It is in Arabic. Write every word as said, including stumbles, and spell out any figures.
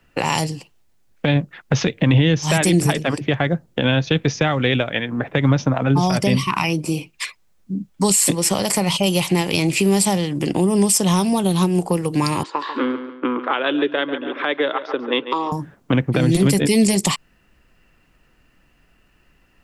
الأقل. فاهم. بس يعني هي الساعة دي بتلحقي وهتنزل. تعملي فيها حاجة؟ يعني أنا شايف الساعة قليلة، يعني محتاجة مثلا على الأقل اه ساعتين. تلحق عادي. بص بص اقول لك على حاجه، احنا يعني في مثل بنقوله نص الهم ولا الهم كله، بمعنى اصح. مم. مم. على الأقل تعمل حاجة أحسن من إيه؟ اه. من إنك ما ان تعملش. طب انت أنت تنزل